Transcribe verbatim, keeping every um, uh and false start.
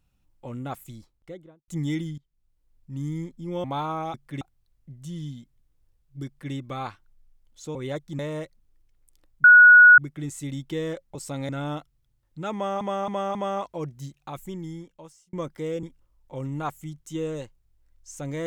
onafi tinyeli ni iwon ma kle di gbekleba so yakine gbekle seri ke osangena nama ma ma ma odi afini osimo ke ni onafi tie sange